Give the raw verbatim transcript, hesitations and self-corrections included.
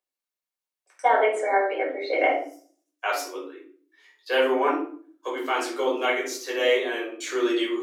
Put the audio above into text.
Yeah, thanks for having me. I appreciate it. Absolutely. To everyone, hope you find some gold nuggets today and truly do